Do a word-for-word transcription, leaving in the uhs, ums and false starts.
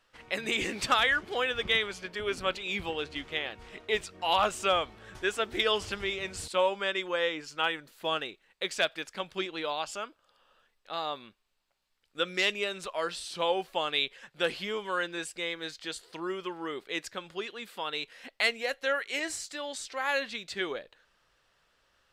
And the entire point of the game is to do as much evil as you can. It's awesome! This appeals to me in so many ways. It's not even funny. Except it's completely awesome. Um... The minions are so funny. The humor in this game is just through the roof. It's completely funny, and yet there is still strategy to it.